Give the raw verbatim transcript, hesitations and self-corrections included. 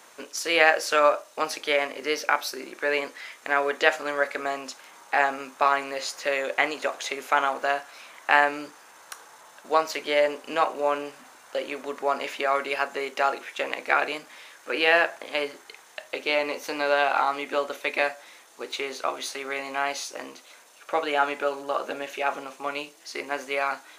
So yeah, so once again, it is absolutely brilliant, and I would definitely recommend um, buying this to any Doctor Who fan out there. Um, once again, not one that you would want if you already had the Dalek Progenitor Guardian, but yeah, it, again, it's another army builder figure, which is obviously really nice, and you could probably army build a lot of them if you have enough money, seeing as they are